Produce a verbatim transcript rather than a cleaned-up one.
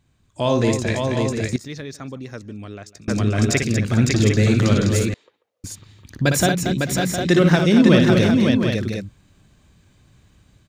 All these things. All these things. It's literally somebody has been molesting, molesting, taking advantage of their ignorance. But sadly, but sadly, they don't have anywhere to get.